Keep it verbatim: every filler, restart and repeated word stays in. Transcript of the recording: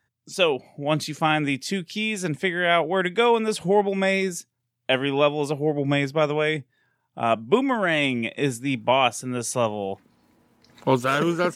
So, once you find the two keys and figure out where to go in this horrible maze, every level is a horrible maze, by the way, uh, Boomerang is the boss in this level. Oh, is that who that